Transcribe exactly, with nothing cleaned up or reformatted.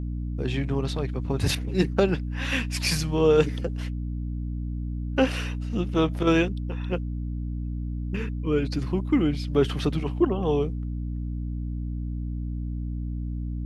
Bah, j'ai eu une relation avec ma prof d'espagnol. Excuse-moi. Ça me fait un peu rire. Ouais, j'étais trop cool. Ouais. Bah, je trouve ça toujours cool, hein, ouais.